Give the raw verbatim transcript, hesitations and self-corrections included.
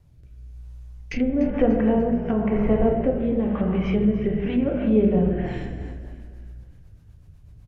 Climas templados, aunque se adapta bien a condiciones de frío y heladas.